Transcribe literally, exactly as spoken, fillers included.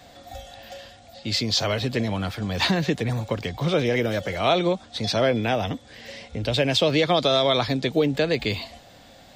Y sin saber si teníamos una enfermedad, si teníamos cualquier cosa, si alguien nos había pegado algo, sin saber nada, ¿no? Entonces en esos días cuando te daba la gente cuenta de que